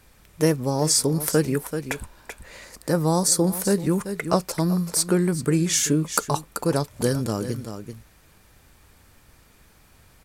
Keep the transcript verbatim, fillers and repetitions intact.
Det var som forgjort. Det var som forgjort at han skulle bli sjuk akkurat den dagen.